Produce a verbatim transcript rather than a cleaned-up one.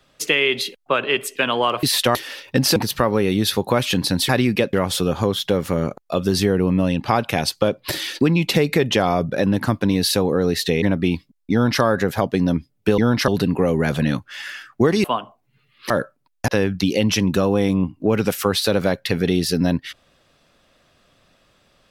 stage, but it's been a lot of start. And so it's probably a useful question, since how do you get there? Also the host of uh, of the Zero to a Million podcast. But when you take a job and the company is so early stage, you're going to be you're in charge of helping them build, you're in charge and grow revenue. Where do you Fun. start? The the engine going? What are the first set of activities, and then